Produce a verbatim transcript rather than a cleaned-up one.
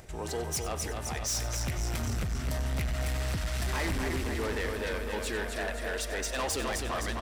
results of your advice. I really enjoy the, the culture at Aerospace and also my department.